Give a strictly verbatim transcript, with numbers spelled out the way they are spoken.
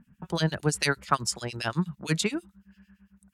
chaplain was there counseling them, would you?